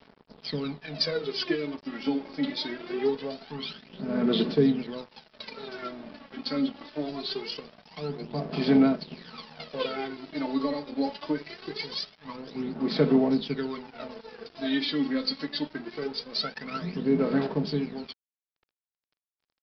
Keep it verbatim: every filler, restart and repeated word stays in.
So in, in terms of scale of the result, I think it's a, a huge one for us, um, as a team as well. Um, in terms of performance, there was some horrible patches in there. But um, you know, we got out the blocks quick, which is, you know, we, we said we wanted to do, and, and the issues we had to fix up in defence in the second half, we did. I think we conceded once.